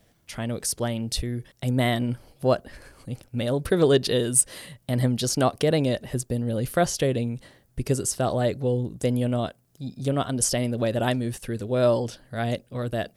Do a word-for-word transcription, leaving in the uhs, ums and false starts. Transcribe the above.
trying to explain to a man what like male privilege is, and him just not getting it has been really frustrating, because it's felt like, well, then you're not you're not understanding the way that I move through the world, right? Or that